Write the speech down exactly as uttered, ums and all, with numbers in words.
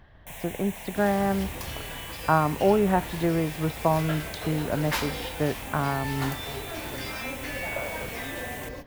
with Instagram. Um, all you have to do is respond to a message that um,